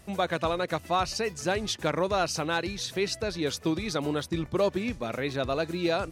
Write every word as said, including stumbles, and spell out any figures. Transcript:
Rumba catalana que fa setze anys que roda escenaris, festes i estudis amb un estil propi, barreja d'alegria,